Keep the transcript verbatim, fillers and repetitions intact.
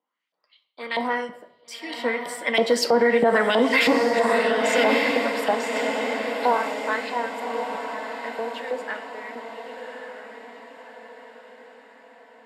And I have two shirts, and I just ordered another one, so I'm obsessed. Um, I have the Adventurous Actor